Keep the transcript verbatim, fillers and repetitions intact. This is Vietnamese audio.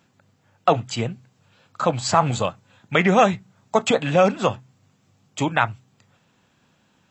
Ông Chiến: Không xong rồi, mấy đứa ơi, có chuyện lớn rồi. Chú Năm: